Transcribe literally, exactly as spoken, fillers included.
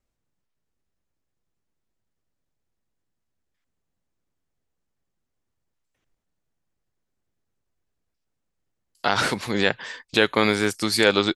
Ah, pues ya, ya conoces tu ciudad lo su-